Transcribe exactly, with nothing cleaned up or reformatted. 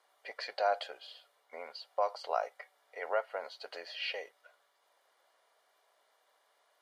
Pyxidatus means box-like, a reference to this shape.